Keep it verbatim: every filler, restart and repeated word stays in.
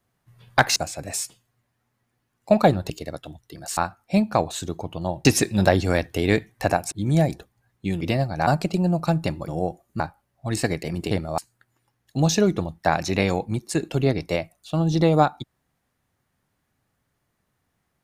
アクシタサです。今回のできればと思っていますが、変化をすることの実の代表をやっているただ意味合いというのを入れながら、マーケティングの観点もを、まあ、掘り下げてみて、テーマは面白いと思った事例をみっつ取り上げて、その事例は